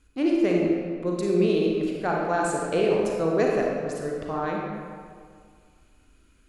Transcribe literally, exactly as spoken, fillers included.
"Anything will do me if you've got a glass of ale to go with it," was the reply.